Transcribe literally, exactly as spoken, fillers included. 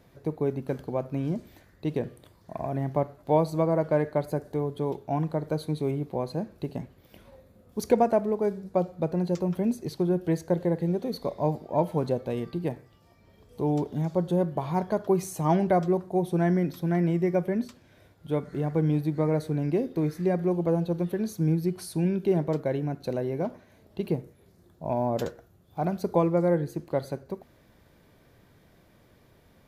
तो कोई दिक्कत की बात नहीं है, ठीक है। और यहाँ पर पॉज वगैरह कर कर सकते हो, जो ऑन करता है स्विच वही पॉज है, ठीक है। उसके बाद आप लोग को एक बात बताना चाहता हूँ फ्रेंड्स, इसको जो है प्रेस करके रखेंगे तो इसको ऑफ ऑफ हो जाता है ये, ठीक है। तो यहाँ पर जो है बाहर का कोई साउंड आप लोग को सुनाई में सुनाई नहीं देगा फ्रेंड्स, जो आप यहाँ पर म्यूज़िक वगैरह सुनेंगे। तो इसलिए आप लोग को बताना चाहता हूँ फ्रेंड्स, म्यूज़िक सुन के यहाँ पर गाड़ी मत चलाइएगा, ठीक है। और आराम से कॉल वगैरह रिसीव कर सकते हो।